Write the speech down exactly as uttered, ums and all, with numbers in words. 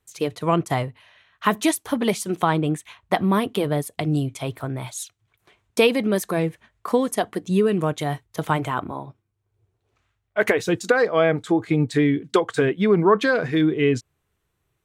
University of Toronto, have just published some findings that might give us a new take on this. David Musgrove caught up with Ewan Roger to find out more. Okay, so today I am talking to Doctor Ewan Roger, who is